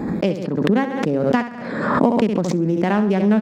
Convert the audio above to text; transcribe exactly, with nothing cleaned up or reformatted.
estructural que o T A C, o que posibilitará un diagnóstico